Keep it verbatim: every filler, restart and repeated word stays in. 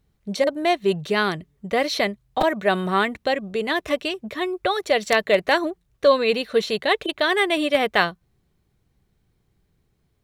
जब मैं विज्ञान, दर्शन और ब्रह्मांड पर बिना थके घंटों चर्चा करता हूँ तो मेरी खुशी का ठिकाना नहीं रहता।